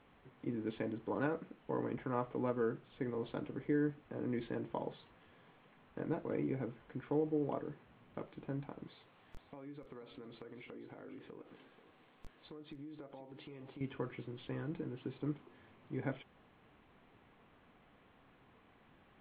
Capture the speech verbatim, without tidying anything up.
either the sand is blown out, or when you turn off the lever, signal the sand over here, and a new sand falls. And that way you have controllable water up to ten times. I'll use up the rest of them so I can show you how I refill it. So once you've used up all the T N T, torches, and sand in the system, you have to